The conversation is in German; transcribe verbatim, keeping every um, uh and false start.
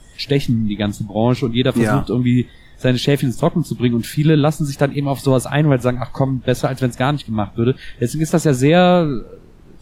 stechen, die ganze Branche, und jeder versucht ja. irgendwie seine Schäfchen ins Trocknen zu bringen, und viele lassen sich dann eben auf sowas ein, weil sie sagen, ach komm, besser als wenn es gar nicht gemacht würde. Deswegen ist das ja sehr